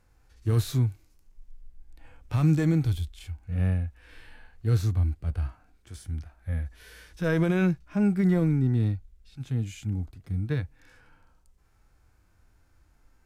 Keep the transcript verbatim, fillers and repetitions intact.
여수. 밤 되면 더 좋죠. 예. 여수 밤바다 좋습니다. 예. 자, 이번에는 한근영 님이 신청해 주신 곡도 있겠는데